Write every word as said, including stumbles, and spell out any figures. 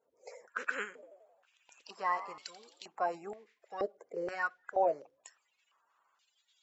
Я иду и пою кот Леопольд.